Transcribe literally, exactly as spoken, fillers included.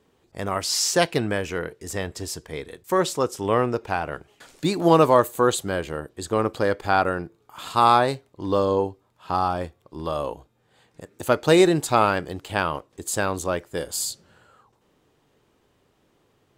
And our second measure is anticipated. First, let's learn the pattern. Beat one of our first measure is going to play a pattern high, low, high, low. If I play it in time and count, it sounds like this.